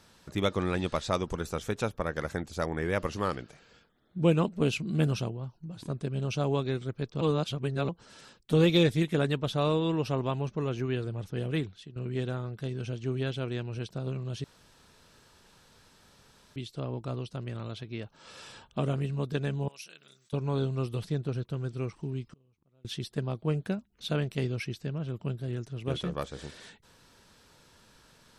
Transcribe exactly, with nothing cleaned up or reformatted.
con el año pasado por estas fechas, para que la gente se haga una idea aproximadamente? Bueno, pues menos agua, bastante menos agua que respecto a todas. Todo hay que decir que el año pasado lo salvamos por las lluvias de marzo y abril. Si no hubieran caído esas lluvias, habríamos estado en una situación visto abocados también a la sequía. Ahora mismo tenemos en torno de unos doscientos hectómetros cúbicos para el sistema Cuenca. Saben que hay dos sistemas, el Cuenca y el Trasvase. El trasvase, sí.